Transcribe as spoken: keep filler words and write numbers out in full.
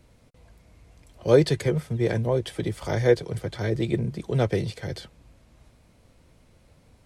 Heute kämpfen wir erneut für die Freiheit und verteidigen die Unabhängigkeit.